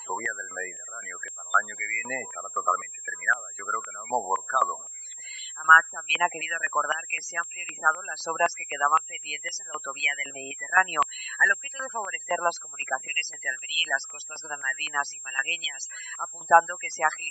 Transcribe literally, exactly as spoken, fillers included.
autovía del Mediterráneo, que para el año que viene estará totalmente terminada. Yo creo que nos hemos volcado. Amat también ha querido recordar que se han priorizado las obras que quedaban pendientes en la autovía del Mediterráneo, al objeto de favorecer las comunicaciones entre Almería y las costas granadinas y malagueñas, apuntando que se ha agilizado